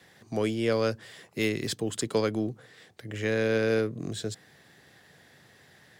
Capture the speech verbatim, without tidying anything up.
mojí, ale i, i spousty kolegů. Takže myslím,